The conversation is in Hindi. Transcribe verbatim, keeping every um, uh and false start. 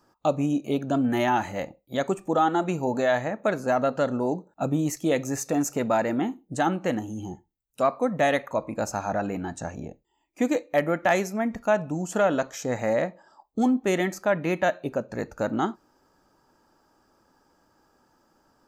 अभी एकदम नया है या कुछ पुराना भी हो गया है, पर ज़्यादातर लोग अभी इसकी एग्जिस्टेंस के बारे में जानते नहीं हैं, तो आपको डायरेक्ट कॉपी का सहारा लेना चाहिए। क्योंकि एडवर्टाइजमेंट का दूसरा लक्ष्य है उन पेरेंट्स का डेटा एकत्रित करना